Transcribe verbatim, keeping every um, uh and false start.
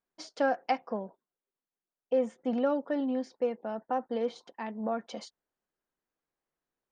Rochester Echo is the local newspaper published at Rochester.